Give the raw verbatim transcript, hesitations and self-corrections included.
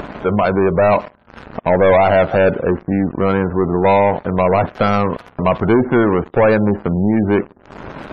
that might be about. Although I have had a few run-ins with the law in my lifetime. My producer was playing me some music